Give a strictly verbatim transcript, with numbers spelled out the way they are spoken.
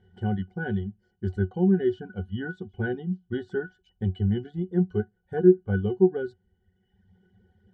County planning is the culmination of years of planning, research, and community input headed by local residents.